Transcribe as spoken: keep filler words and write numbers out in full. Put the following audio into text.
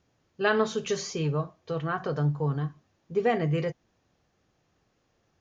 L'anno successivo, tornato ad Ancona, divenne direttore.